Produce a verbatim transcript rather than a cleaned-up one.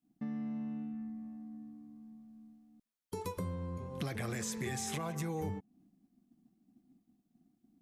Legal S B S Radio